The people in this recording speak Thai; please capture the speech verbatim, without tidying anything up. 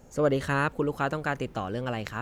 สวัสดีครับคุณลูกค้าต้องการติดต่อเรื่องอะไรครับ